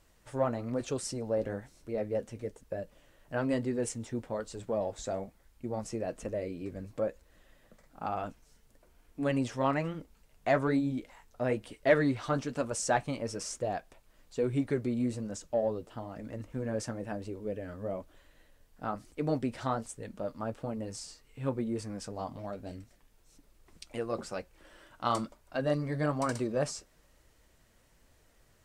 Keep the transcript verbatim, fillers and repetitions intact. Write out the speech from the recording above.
running, which you'll see later. We have yet to get to that. And I'm going to do this in two parts as well, so you won't see that today even. But uh, when he's running, every like every hundredth of a second is a step. So he could be using this all the time, and who knows how many times he will get in a row. Um, it won't be constant, but my point is he'll be using this a lot more than it looks like. Um, and then you're going to want to do this.